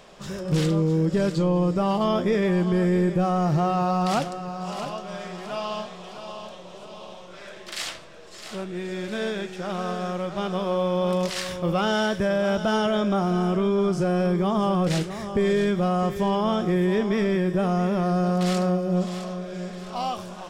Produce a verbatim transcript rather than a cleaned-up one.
हो गया जुदाए मेरा हाथ زمین کربلا وعده بر من روزگارت بی وفای میدهد